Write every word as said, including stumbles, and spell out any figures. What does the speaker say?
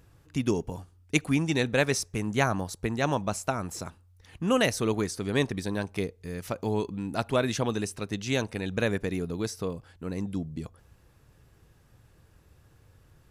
dopo e quindi nel breve spendiamo, spendiamo abbastanza. Non è solo questo, ovviamente bisogna anche eh, fa- o, mh, attuare diciamo delle strategie anche nel breve periodo, questo non è in dubbio.